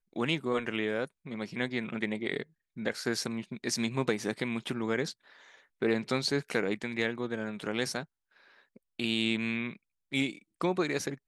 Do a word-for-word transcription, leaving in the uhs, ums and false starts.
único en realidad. Me imagino que no tiene que darse ese, mis- ese mismo paisaje en muchos lugares, pero entonces, claro, ahí tendría algo de la naturaleza. Y, mm, ¿y cómo podría ser?